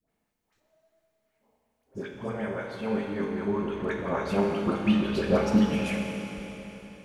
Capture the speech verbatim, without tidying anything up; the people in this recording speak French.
Cette première version est liée au bureau de préparation de copies de cette institution.